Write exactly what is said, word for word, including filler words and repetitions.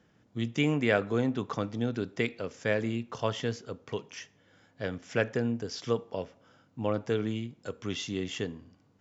we think they are going to continue to take a fairly cautious approach and flatten the slope of monetary appreciation